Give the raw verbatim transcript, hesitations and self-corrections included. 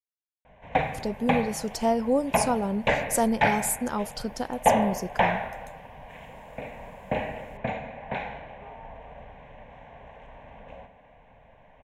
Auf der Bühne des Hotel Hohenzollern seine ersten Auftritte als Musiker.